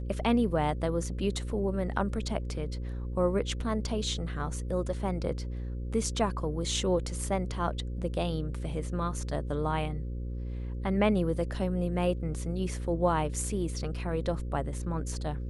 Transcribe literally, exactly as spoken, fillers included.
If anywhere there was a beautiful woman unprotected, or a rich plantation house ill-defended, this jackal was sure to scent out the game for his master, the lion. And many were the comely maidens and youthful wives seized and carried off by this monster.